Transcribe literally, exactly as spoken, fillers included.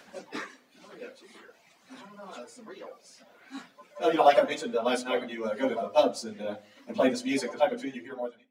Uh, some reels. Well, you know, like I mentioned uh, last night when you uh, go to the pubs and, uh, and play this music, the type of tune you hear more than